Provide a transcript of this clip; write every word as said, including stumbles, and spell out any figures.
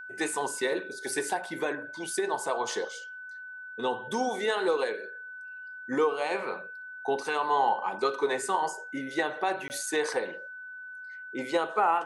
est essentiel parce que c'est ça qui va le pousser dans sa recherche. Maintenant, d'où vient le rêve? Le rêve, contrairement à d'autres connaissances, il ne vient pas du sechel. Il ne vient pas